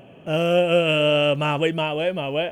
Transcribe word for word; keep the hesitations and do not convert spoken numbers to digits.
เออเออมาไว้มาไว้มาไว้